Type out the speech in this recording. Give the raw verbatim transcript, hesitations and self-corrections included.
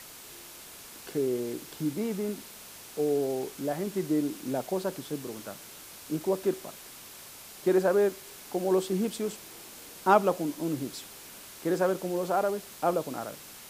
que, que viven o la gente de la cosa que estoy preguntando, en cualquier parte. Quiere saber cómo los egipcios hablan con un egipcio. Quiere saber cómo los árabes hablan con árabes.